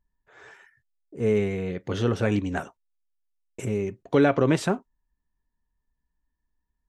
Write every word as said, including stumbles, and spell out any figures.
eh, pues eso los ha eliminado. Eh, con la promesa